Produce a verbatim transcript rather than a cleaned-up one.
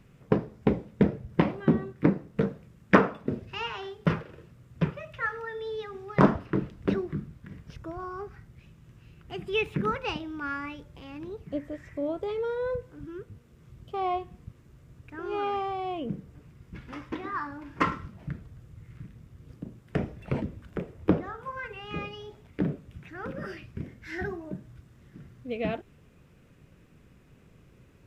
Mom. Hey, can you come with me to school? It's your school day, my Annie. It's a school day, Mom? Mm-hmm. Okay. Come Yay. on. Let's go. Come on, Annie. Come on. You got it?